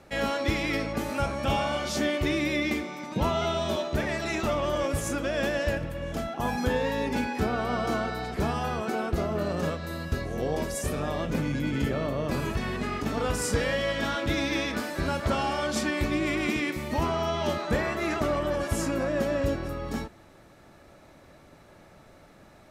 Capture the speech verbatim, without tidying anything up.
Rasejani, nataženi popelijo svet.